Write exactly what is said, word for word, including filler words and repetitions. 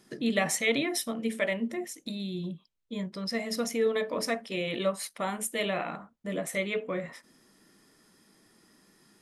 y las series son diferentes y, y entonces eso ha sido una cosa que los fans de la, de la serie pues